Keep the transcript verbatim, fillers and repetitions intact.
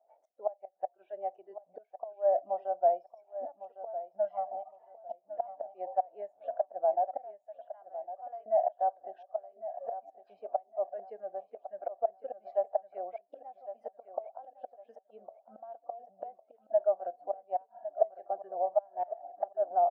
w sytuacjach zagrożenia, kiedy do szkoły może wejść, może wejść nożony. Ta wiedza jest przekazywana. Teraz jest przekazywana. Kolejny etap tych szkoleń, gdzie się Państwo będziemy bezpieczne w Wrocławiu, który myślę stał się już i naszą wizytówką, ale przede wszystkim marką bezpiecznego Wrocławia będzie kontynuowane na pewno